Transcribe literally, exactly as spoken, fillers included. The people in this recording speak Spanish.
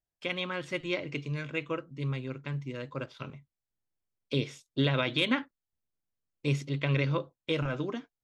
¿Qué animal sería el que tiene el récord de mayor cantidad de corazones? ¿Es la ballena? ¿Es el cangrejo herradura?